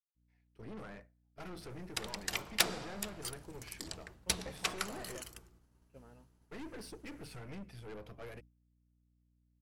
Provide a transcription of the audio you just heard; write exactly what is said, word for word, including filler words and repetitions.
Torino è paradossalmente economica, una piccola gemma che non è conosciuta. È secondo me... Più o meno. Ma io, perso- io personalmente sono arrivato a pagare